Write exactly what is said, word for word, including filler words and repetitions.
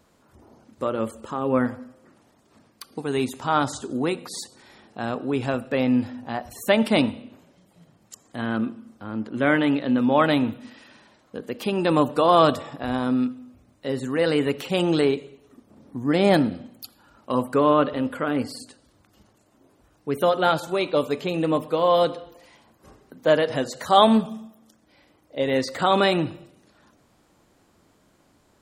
but of power. Over these past weeks, uh, we have been uh, thinking um, and learning in the morning that the kingdom of God um, is really the kingly reign of God in Christ. We thought last week of the kingdom of God, that it has come, it is coming,